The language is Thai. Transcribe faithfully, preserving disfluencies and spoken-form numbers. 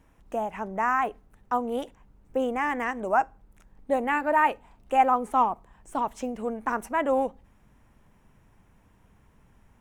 แกทำได้เอางี้ปีหน้านะหรือว่าเดือนหน้าก็ได้แกลองสอบสอบชิงทุนตามฉันมาดู